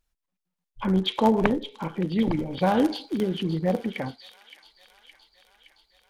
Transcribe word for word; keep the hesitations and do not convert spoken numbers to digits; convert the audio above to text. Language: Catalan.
A mig coure, afegiu-hi els alls i el julivert picats.